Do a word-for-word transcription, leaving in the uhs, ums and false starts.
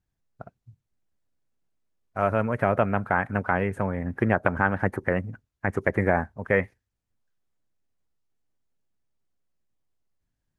Ờ thôi mỗi cháu tầm năm cái, năm cái đi xong rồi cứ nhặt tầm hai mươi hai chục cái, hai chục cái chân gà. Ok.